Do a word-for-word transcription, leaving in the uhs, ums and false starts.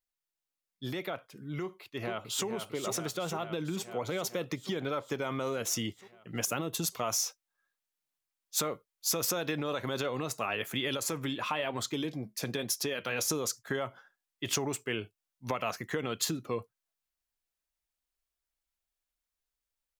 lækkert look, det her solospil, og så hvis det også har det der lydspor, så kan det også være, at det giver netop det der med at sige, hvis der er noget tidspres, så, så, så er det noget, der kan være til at understrege det, fordi ellers så vil, har jeg måske lidt en tendens til, at når jeg sidder og skal køre et solospil, hvor der skal køre noget tid på,